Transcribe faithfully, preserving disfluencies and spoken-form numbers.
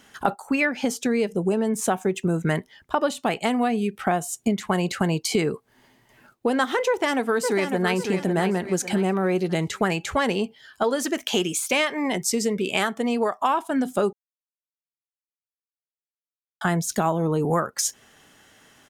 A Queer History of the Women's Suffrage Movement, published by N Y U Press in twenty twenty-two. When the one hundredth anniversary of the nineteenth Amendment was commemorated in twenty twenty, Elizabeth Cady Stanton and Susan B. Anthony were often the focus of scholarly works.